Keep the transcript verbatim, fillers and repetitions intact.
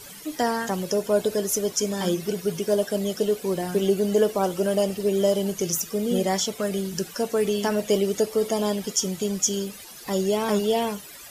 ఇంకా తమతో పాటు కలిసి వచ్చిన ఐదుగురు బుద్ధి గల కన్యకలు కూడా పెళ్లి విందులో పాల్గొనడానికి వెళ్లారని తెలుసుకుని నిరాశపడి దుఃఖపడి తమ తెలివి తక్కువతనానికి చింతించి అయ్యా అయ్యా